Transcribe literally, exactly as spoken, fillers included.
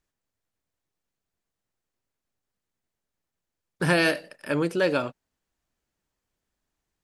É, é muito legal.